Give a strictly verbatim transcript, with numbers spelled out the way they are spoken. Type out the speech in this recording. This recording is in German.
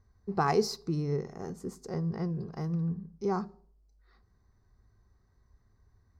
Beispiel. Es ist ein, ein, ein ja,